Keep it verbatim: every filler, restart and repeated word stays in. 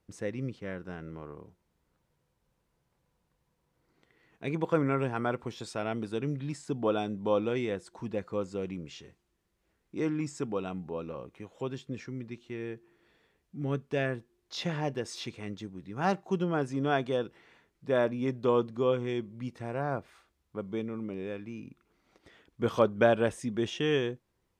سری میکردن ما رو. اگه بخوایم اینا رو همه رو پشت سرم بذاریم لیست بلند بالایی از کودک آزاری میشه. یه لیست بلند بالا که خودش نشون میده که ما در چه حد از شکنجه بودیم. هر کدوم از اینا اگر در یه دادگاه بی‌طرف و بین‌المللی بخواد بررسی بشه،